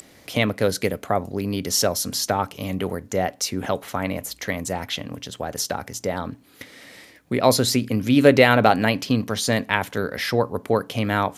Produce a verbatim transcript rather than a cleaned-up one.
Cameco's going to probably need to sell some stock and or debt to help finance the transaction, which is why the stock is down. We also see Enviva down about nineteen percent after a short report came out